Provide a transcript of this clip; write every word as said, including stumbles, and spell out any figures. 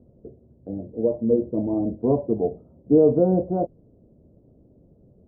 and what makes a mind profitable. They are very attractive.